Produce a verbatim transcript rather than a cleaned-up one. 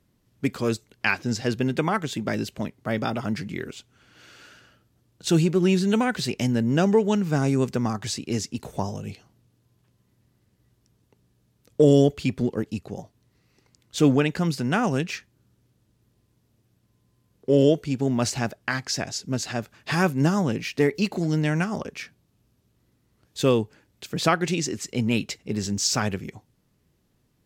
because Athens has been a democracy by this point, by about one hundred years. So he believes in democracy, and the number one value of democracy is equality. All people are equal. So when it comes to knowledge, all people must have access, must have, have knowledge. They're equal in their knowledge. So for Socrates, it's innate. It is inside of you.